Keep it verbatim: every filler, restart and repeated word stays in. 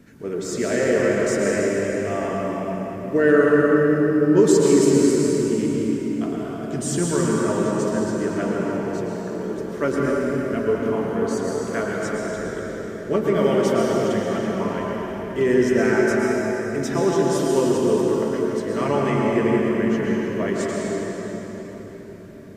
whether it's C I A or N S A, um, where most cases the uh, consumer of intelligence tends to be a high-level policymaker, whether it's the president, member of Congress, or cabinet secretary. One thing I've always found interesting about M I is that intelligence flows both directions. You're not only giving information and advice to